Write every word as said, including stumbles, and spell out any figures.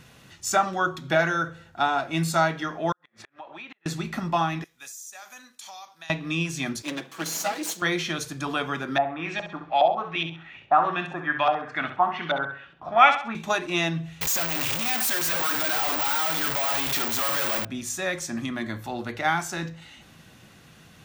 Some worked better uh, inside your organs. And what we did is we combined the seven top magnesiums in the precise ratios to deliver the magnesium through all of the elements of your body that's going to function better. Plus, we put in some enhancers that were going to allow your body to absorb it, like B six and humic and fulvic acid.